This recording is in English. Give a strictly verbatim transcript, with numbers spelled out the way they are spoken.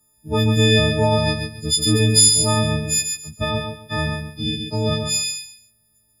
When they arrive, the students lounge about and eat lunch.